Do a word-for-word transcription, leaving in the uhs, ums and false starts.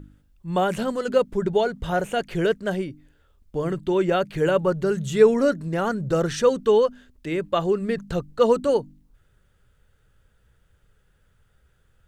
माझा मुलगा फुटबॉल फारसा खेळत नाही, पण तो या खेळाबद्दल जेवढं ज्ञान दर्शवतो ते पाहून मी थक्क होतो.